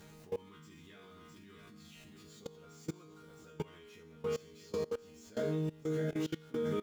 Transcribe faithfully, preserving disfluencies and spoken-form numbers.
По материалам деревни девятисот рассылок разобрали более чем восемьсот дизайнеров